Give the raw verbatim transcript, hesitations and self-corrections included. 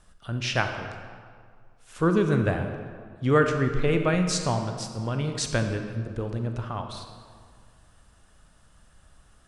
unshackled. Further than that, you are to repay by installments the money expended in the building of the house.